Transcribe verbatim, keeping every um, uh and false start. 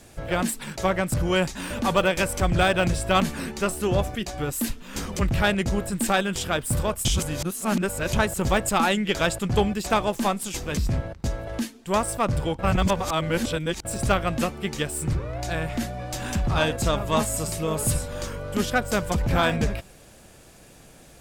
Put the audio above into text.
Ganz, war ganz cool, aber der Rest kam leider nicht an, dass du offbeat bist und keine guten Zeilen schreibst. Trotz sie an das Scheiße weiter eingereicht und um dich darauf anzusprechen. Du hast zwar Druck, aber Amish nicht sich daran satt gegessen. Ey, Alter, was ist los? Du schreibst einfach keine